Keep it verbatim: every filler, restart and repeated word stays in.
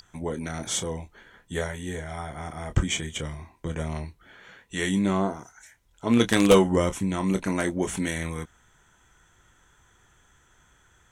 and whatnot. So yeah, yeah, I, I, I appreciate y'all. But um, yeah, you know, I, I'm looking a little rough. You know, I'm looking like Wolfman with